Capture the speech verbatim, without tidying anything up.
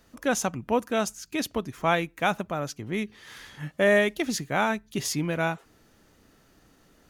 Podcast, Apple Podcasts και Spotify κάθε Παρασκευή ε, και φυσικά και σήμερα